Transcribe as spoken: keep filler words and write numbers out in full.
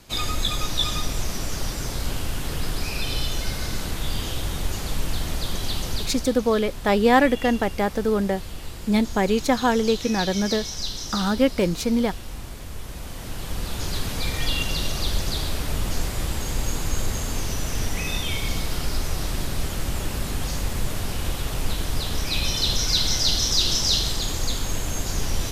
പോലെ തയ്യാറെടുക്കാൻ പറ്റാത്തതുകൊണ്ട് ഞാൻ പരീക്ഷാ ഹാളിലേക്ക് നടന്നത് ആകെ ടെൻഷനിലാ.